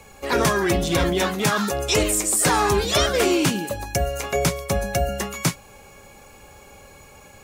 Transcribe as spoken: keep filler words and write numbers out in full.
An orange, yum yum yum, it's so yummy!